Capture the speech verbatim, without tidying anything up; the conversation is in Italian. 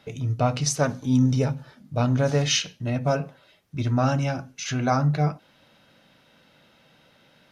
in Pakistan, India, Bangladesh, Nepal, Birmania, Sri Lanka.